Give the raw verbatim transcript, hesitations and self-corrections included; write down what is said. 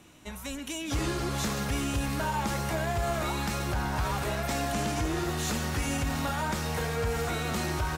And thinking you should be my girl. I've been thinking you should be my girl.